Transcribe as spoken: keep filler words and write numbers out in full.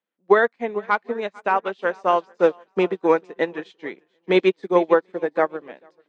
where can how can we establish ourselves to maybe go into industry, maybe to go work for the government,